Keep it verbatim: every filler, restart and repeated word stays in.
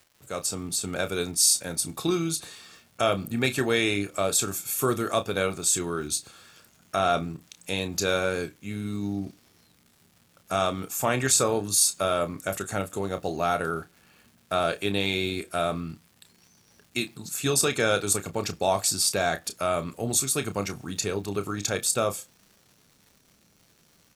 I've got some some evidence and some clues. Um, you make your way uh, sort of further up and out of the sewers, um, and uh, you um, find yourselves, um, after kind of going up a ladder, uh, in a... Um, it feels like a, there's like a bunch of boxes stacked, um, almost looks like a bunch of retail delivery type stuff.